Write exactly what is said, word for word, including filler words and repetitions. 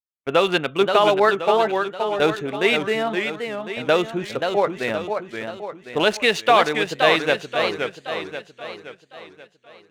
For those in the blue-collar workforce, those who lead them, and those who support them. So let's get started with today's episode.